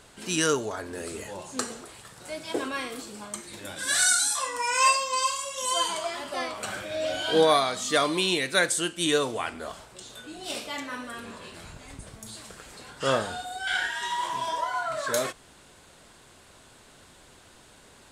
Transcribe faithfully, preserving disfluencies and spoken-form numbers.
第二碗了耶。这间妈妈也很喜欢。哇，小咪也在吃第二碗了。你也在妈妈吗？嗯。小。